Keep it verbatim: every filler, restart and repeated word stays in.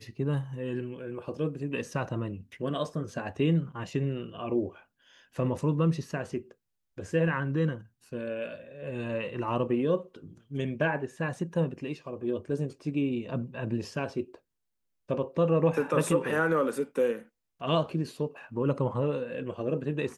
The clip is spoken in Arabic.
كده الم- المحاضرات بتبدأ الساعة تمانية وانا اصلا ساعتين عشان اروح، فالمفروض بمشي الساعة ستة. بس احنا عندنا في آه، العربيات من بعد الساعة ستة ما بتلاقيش عربيات، لازم تيجي قبل قبل الساعة ستة، فبضطر اروح ستة الصبح راكب. يعني ولا ستة ايه؟ اه اكيد الصبح، بقول لك المحاضرات المحاضرات بتبدأ